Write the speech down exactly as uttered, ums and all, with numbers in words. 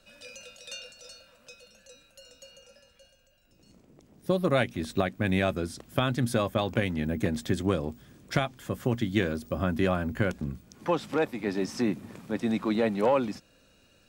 Thodorakis, like many others, found himself Albanian against his will, trapped for forty years behind the Iron Curtain.